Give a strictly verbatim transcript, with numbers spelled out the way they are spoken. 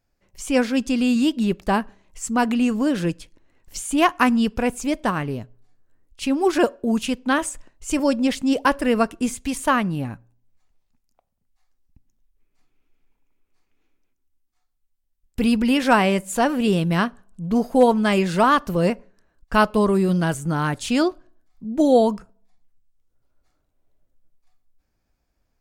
Все жители Египта смогли выжить, все они процветали. Чему же учит нас сегодняшний отрывок из Писания? Приближается время духовной жатвы, которую назначил Бог.